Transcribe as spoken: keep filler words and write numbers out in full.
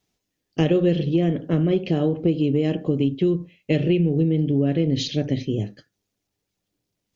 Aro berrian hamaika aurpegi beharko ditu herri mugimenduaren estrategiak.